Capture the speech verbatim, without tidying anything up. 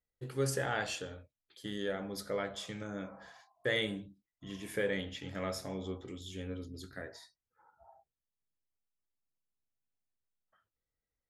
O que você acha que a música latina tem de diferente em relação aos outros gêneros musicais?